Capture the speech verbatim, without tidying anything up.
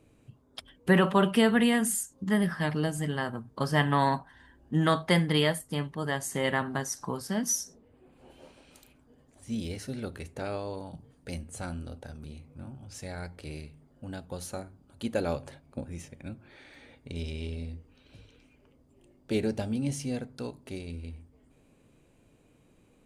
Pero ¿por qué habrías de dejarlas de lado? O sea, no, no tendrías tiempo de hacer ambas cosas. Sí, eso es lo que he estado pensando también, ¿no? O sea que una cosa no quita la otra, como dice, ¿no? Eh, pero también es cierto que